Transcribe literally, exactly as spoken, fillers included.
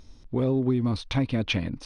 Well, we must take our chance.